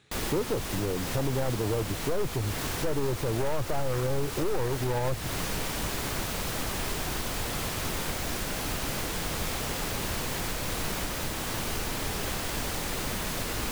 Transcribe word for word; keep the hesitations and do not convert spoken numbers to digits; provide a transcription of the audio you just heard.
surplus yield coming out of the legislation, whether it's a Roth I R A or Roth